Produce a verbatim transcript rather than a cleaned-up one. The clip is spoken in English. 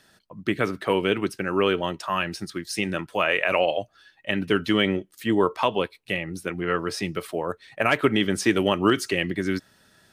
because of COVID. It's been a really long time since we've seen them play at all. And they're doing fewer public games than we've ever seen before. And I couldn't even see the One Roots game because it was